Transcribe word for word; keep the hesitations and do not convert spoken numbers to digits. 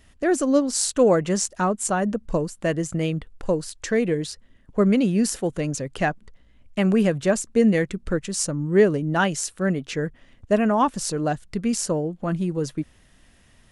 There is a little store just outside the post that is named Post Traders, where many useful things are kept, and we have just been there to purchase some really nice furniture that an officer left to be sold when he was re-